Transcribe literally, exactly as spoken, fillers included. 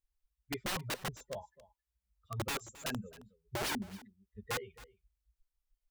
Before Birkenstock, Converse sandals boomed today.